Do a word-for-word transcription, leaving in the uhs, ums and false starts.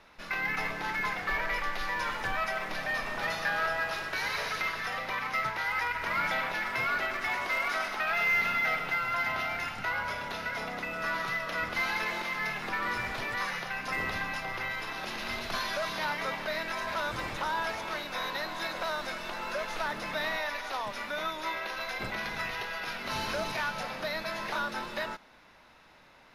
Look out, the band is coming.